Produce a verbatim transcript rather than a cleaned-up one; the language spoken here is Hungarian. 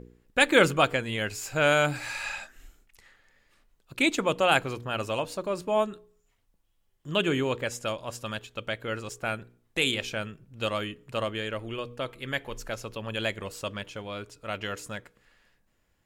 Packers Buccaneers. A két csapat találkozott már az alapszakaszban. Nagyon jól kezdte azt a meccset a Packers, aztán teljesen darab, darabjaira hullottak. Én megkockáztatom, hogy a legrosszabb meccse volt Rodgersnek